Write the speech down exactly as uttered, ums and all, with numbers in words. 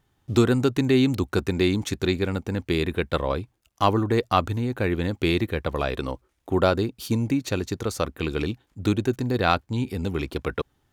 ദുരന്തത്തിന്റെയും ദുഃഖത്തിന്റെയും ചിത്രീകരണത്തിന് പേരുകേട്ട റോയ്, അവളുടെ അഭിനയകഴിവിന് പേരുകേട്ടവളായിരുന്നു, കൂടാതെ ഹിന്ദി ചലച്ചിത്ര സർക്കിളുകളിൽ 'ദുരിതത്തിന്റെ രാജ്ഞി' എന്ന് വിളിക്കപ്പെട്ടു.